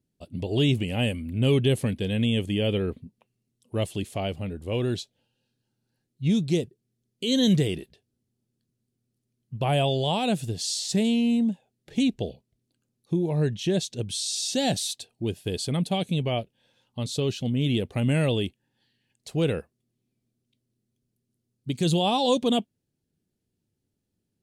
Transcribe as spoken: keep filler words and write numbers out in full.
Believe me, I am no different than any of the other roughly five hundred voters. You get inundated by a lot of the same people who are just obsessed with this. And I'm talking about on social media, primarily Twitter. Because, well, I'll open up